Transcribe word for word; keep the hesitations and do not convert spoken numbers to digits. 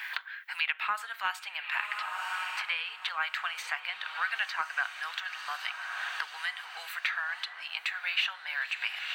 who made a positive, lasting impact. Today, July twenty-second, we're going to talk about Mildred Loving, the woman who overturned the interracial marriage ban.